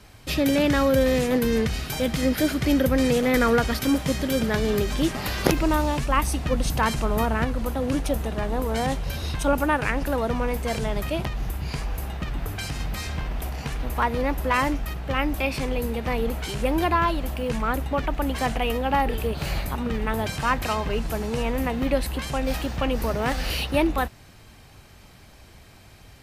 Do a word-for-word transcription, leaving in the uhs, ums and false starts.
நான் ஒரு எட்டு நிமிஷம் சுற்றின்னு இருப்பேன் நினைக்கிறேன். நான் அவ்வளோ கஷ்டமாக கொடுத்துட்டு இருந்தாங்க இன்றைக்கி. இப்போ நாங்கள் கிளாசிக் போட்டு ஸ்டார்ட் பண்ணுவோம். ரேங்க் போட்டால் உரிச்சு எடுத்துடுறாங்க. சொல்லப்போனால் ரேங்க்கில் வருமானே தெரில எனக்கு. பார்த்தீங்கன்னா பிளான் பிளான்டேஷனில் இங்கே தான் இருக்குது. எங்கடா இருக்குது மார்க் போட்டால் பண்ணி காட்டுறேன் எங்கடா இருக்குது அப்படின்னு நாங்கள் காட்டுறோம். வெயிட் பண்ணுங்கள். ஏன்னா நான் வீடியோ ஸ்கிப் பண்ணி ஸ்கிப் பண்ணி போடுவேன். ஏன்னு பார்த்து